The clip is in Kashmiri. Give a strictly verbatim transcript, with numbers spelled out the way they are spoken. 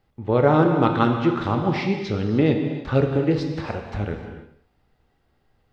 وٲران مکانچہِ خاموشی ژٲنۍ مےٚ تھٔر کنڈِس تھرٕ تھرٕ۔